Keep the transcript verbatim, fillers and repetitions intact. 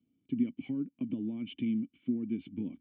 to be a part of the launch team for this book.